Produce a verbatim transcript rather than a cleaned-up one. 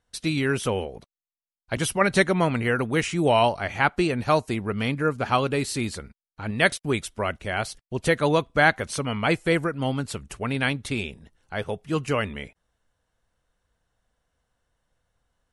sixty years old. I just want to take a moment here to wish you all a happy and healthy remainder of the holiday season. On next week's broadcast, we'll take a look back at some of my favorite moments of twenty nineteen. I hope you'll join me.